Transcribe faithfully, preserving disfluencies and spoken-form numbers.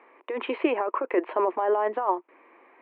Don't you see how crooked some of my lines are?